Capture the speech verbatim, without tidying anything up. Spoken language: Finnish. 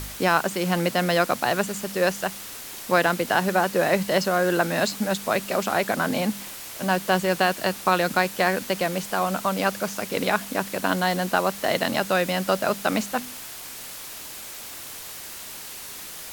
ja siihen, miten me jokapäiväisessä työssä voidaan pitää hyvää työyhteisöä yllä myös, myös poikkeusaikana, niin näyttää siltä, että, että paljon kaikkea tekemistä on, on jatkossakin ja jatketaan näiden tavoitteiden ja toimien toteuttamista.